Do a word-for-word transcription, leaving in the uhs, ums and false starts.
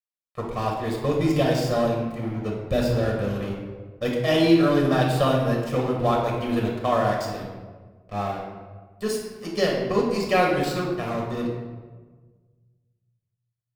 for Pothos. Both these guys selling to the best of their ability. Like Eddie early in the match selling that shoulder block like he was in a car accident. Uh, just again, both these guys are so talented.